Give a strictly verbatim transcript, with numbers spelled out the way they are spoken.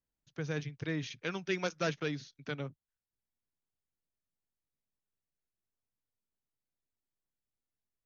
Super Saiyajin três, eu não tenho mais idade pra isso, entendeu?